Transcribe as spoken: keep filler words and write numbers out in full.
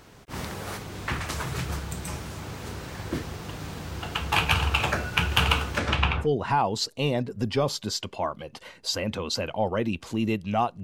Full House and the Justice Department. Santos had already pleaded not